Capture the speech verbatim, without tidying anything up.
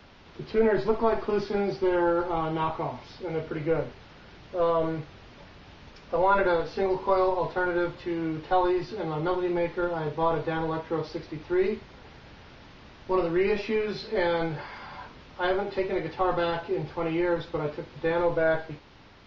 The tuners look like Klusons, they're uh, knockoffs, and they're pretty good. Um, I wanted a single coil alternative to Telly's and my Melody Maker. I bought a Danelectro sixty-three, one of the reissues, and I haven't taken a guitar back in twenty years, but I took the Dano back